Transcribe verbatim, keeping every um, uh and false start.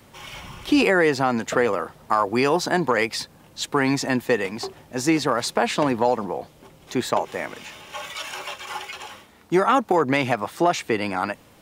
Key areas on the trailer are wheels and brakes, springs and fittings, as these are especially vulnerable to salt damage. Your outboard may have a flush fitting on it